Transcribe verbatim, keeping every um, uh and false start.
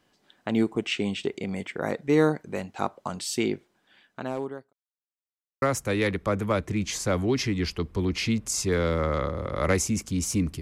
and you could change the image right there, then tap on save. And I would recommend... Стояли по два-три часа в очереди, чтобы получить э, российские симки.